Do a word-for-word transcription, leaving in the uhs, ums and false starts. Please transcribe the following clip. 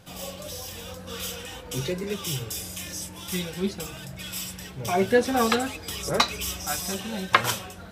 এটা দিলে কি হবে? ঠিক আছে বুঝছো? পাইতে আছে না আমাদের? হ্যাঁ পাইতে আছে না।